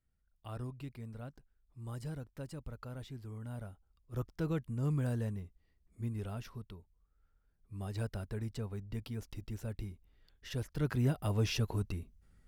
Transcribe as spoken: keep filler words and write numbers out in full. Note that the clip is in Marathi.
आरोग्य केंद्रात माझ्या रक्ताच्या प्रकाराशी जुळणारा रक्तगट न मिळाल्याने मी निराश होतो. माझ्या तातडीच्या वैद्यकीय स्थितीसाठी शस्त्रक्रिया आवश्यक होती.